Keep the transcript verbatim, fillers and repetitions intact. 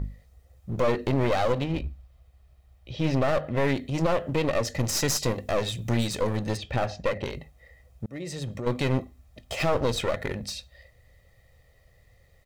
but in reality, he's not very he's not been as consistent as Brees over this past decade. Brees has broken countless records.